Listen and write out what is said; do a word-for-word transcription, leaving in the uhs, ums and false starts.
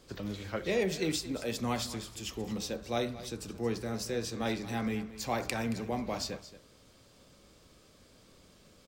done as we hoped? Yeah, it was, it was, it's nice to, to score from a set play. I said to the boys downstairs, it's amazing how many tight games are won by set.